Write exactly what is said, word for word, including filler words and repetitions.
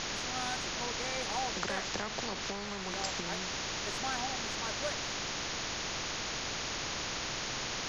Граф Дракула полный мультфильм.